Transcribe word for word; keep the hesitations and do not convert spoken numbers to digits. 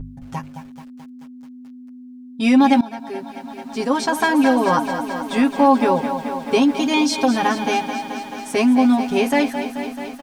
だ。言うまでもなく、自動車産業は重工業、電気電子と並んで戦後の経済復